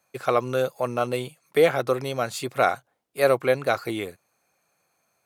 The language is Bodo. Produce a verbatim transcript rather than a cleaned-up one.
खालामनो अन्नानै बे हादरनि मानसिफ्रा एर'प्लेन गाखोयो।